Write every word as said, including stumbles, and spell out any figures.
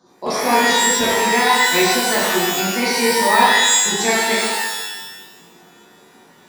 Oso arriskutsuak dira gaixotasun infekziosoak kutsatzeko.